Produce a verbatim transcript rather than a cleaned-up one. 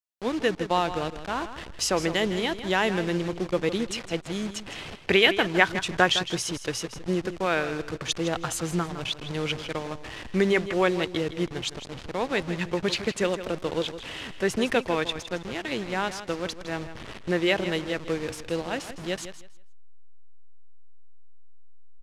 секунды, два глотка, все, меня нет, я именно не могу говорить, ходить. При этом я хочу дальше тусить. То есть это не такое, как бы, что я осознала, что мне уже херово. Мне больно и обидно, что мне херово, и я бы очень хотела продолжить. То есть никакого чувства меры, я с удовольствием, наверное, я бы спилась, если...